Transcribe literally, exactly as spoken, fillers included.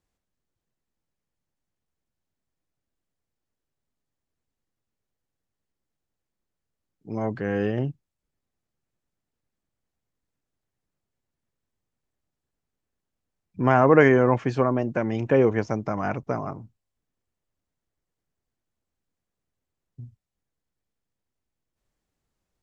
Ok. Mano, pero que yo no fui solamente a Minca, yo fui a Santa Marta, mano.